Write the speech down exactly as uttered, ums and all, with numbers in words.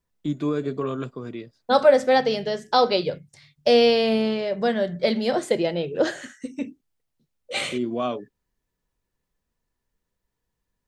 ¿Y tú de qué color lo escogerías? No, pero espérate, y entonces, ah, ok, yo. Eh, bueno, el mío sería negro. Sí, wow.